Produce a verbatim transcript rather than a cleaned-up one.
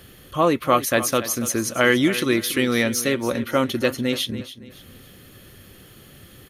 Polyperoxide substances are usually extremely unstable and prone to detonation.